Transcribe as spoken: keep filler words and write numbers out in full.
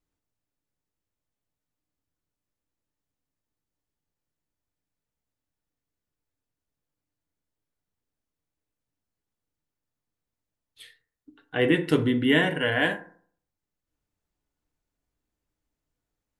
Hai detto B B R, eh?